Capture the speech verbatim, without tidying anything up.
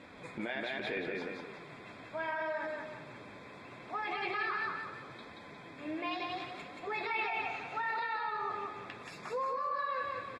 Mashed potatoes. Well, why not make with it? Well, cool.